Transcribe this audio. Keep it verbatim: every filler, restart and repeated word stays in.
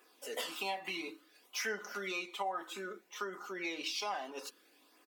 You can't be true creator to true creation. It's